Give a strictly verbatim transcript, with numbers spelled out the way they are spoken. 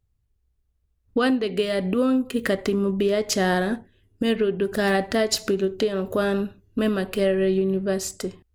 Wandegeya adwong tye ka timo biacara me rudo karatac pi lutino kwan me Makerere University.